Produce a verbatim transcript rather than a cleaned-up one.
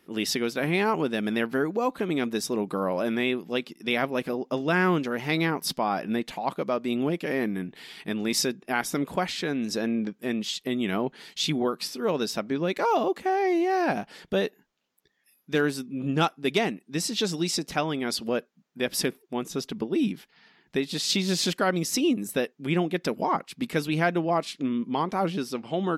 Lisa goes to hang out with them, and they're very welcoming of this little girl, and they like they have like a, a lounge or a hangout spot, and they talk about being Wiccan, and and Lisa asks them questions, and and and you know, she works through all this stuff. Be like, oh, okay, yeah, but there's not again. This is just Lisa telling us what the episode wants us to believe. They just she's just describing scenes that we don't get to watch because we had to watch montages of Homer